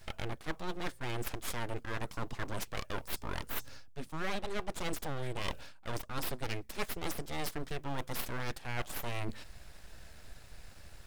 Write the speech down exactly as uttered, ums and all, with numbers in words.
and a couple of my friends had shared an article published by Oak Sports. Before I even had the chance to read it, I was also getting text messages from people with the story attached saying,